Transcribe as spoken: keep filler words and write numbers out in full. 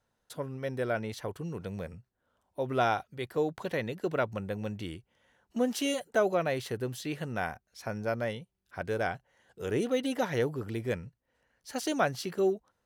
सन मेन्डेलानि सावथुन नुदोंमोन, अब्ला बेखौ फोथायनो गोब्राब मोनदोंमोन दि मोनसे दावगानाय सोदोमस्रि होन्ना सानजानाय हादोरआ ओरैबायदि गाहायाव गोग्लैगोन। सासे मानसिखौ